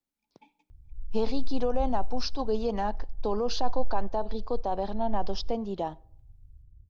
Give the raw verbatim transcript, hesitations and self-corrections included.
Herri kirolen apustu gehienak Tolosako Kantabriko tabernan adosten dira.